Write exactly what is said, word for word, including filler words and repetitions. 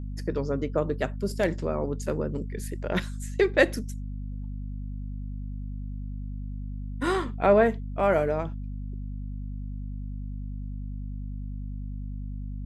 que dans un décor de carte postale, toi, en Haute-Savoie, donc c'est pas, c'est pas tout. Ah ouais? Oh là là.